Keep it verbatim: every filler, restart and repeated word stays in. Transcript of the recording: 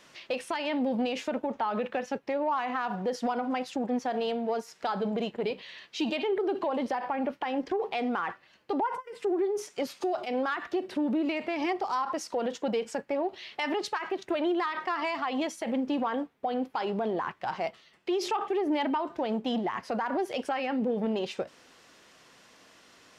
X I am Bhubaneswar को target कर सकते हो. I have this one of my students, her name was Kadambari Khare. She get into the college that point of time through NMAT. तो बहुत सारे students इसको NMAT के through भी लेते हैं, तो आप इस कॉलेज को देख सकते हो. एवरेज पैकेज ट्वेंटी लाख का है, highest seventy one point five one lakh का है. T structure is near about twenty lakh. So that was x I am Bhubaneswar.